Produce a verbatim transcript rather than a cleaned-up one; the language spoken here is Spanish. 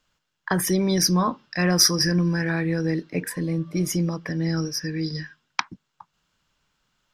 Asimismo, era socio numerario del excelentísimo Ateneo de Sevilla.